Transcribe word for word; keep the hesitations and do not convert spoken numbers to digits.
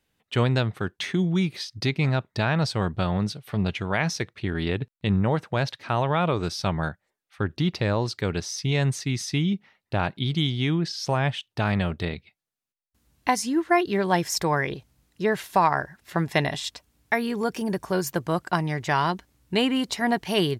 Join them for two weeks digging up dinosaur bones from the Jurassic period in northwest Colorado this summer. For details, go to c n c c dot e d u slash dino dig. As you write your life story, you're far from finished. Are you looking to close the book on your job? Maybe turn a page